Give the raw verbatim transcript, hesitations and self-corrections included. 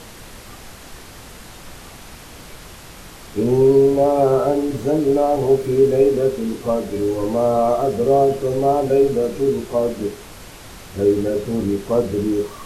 إنا أنزلناه في ليلة القدر وما أدراك ما ليلة القدر ليلة القدر